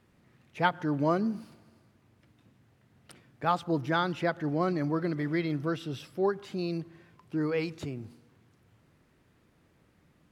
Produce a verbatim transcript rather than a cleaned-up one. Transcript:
Chapter one, Gospel of John, chapter one, and we're going to be reading verses fourteen through eighteen.